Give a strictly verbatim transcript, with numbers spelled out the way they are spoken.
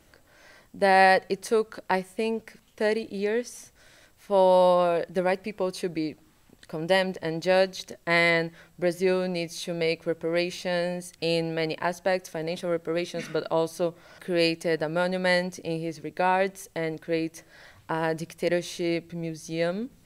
that it took, I think, thirty years for the right people to be condemned and judged, and Brazil needs to make reparations in many aspects, financial reparations, but also created a monument in his regards and create a dictatorship museum.